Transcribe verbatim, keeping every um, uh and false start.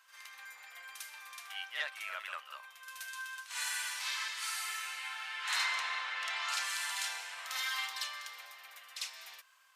Iñaki Gabilondo.